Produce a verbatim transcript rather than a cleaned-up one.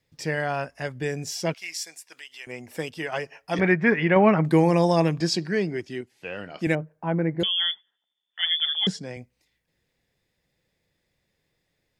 Tara, have been sucky since the beginning. Thank you. I, I'm yeah. going to do it. You know what? I'm going all on. I'm disagreeing with you. Fair enough. You know, I'm going to go listening.